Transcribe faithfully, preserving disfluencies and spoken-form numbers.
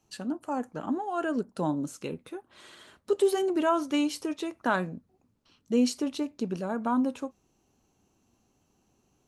çalışanı farklı ama o aralıkta olması gerekiyor. Bu düzeni biraz değiştirecekler, değiştirecek gibiler. Ben de çok